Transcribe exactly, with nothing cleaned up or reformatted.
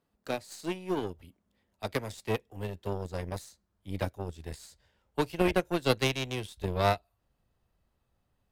が水曜日、明けましておめでとうございます。飯田浩司です。沖の飯田浩司のデイリーニュースでは、